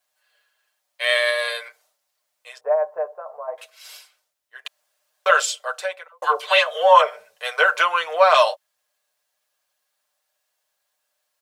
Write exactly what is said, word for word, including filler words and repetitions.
And his dad said something like, your brothers are taking over Plant One, and they're doing well.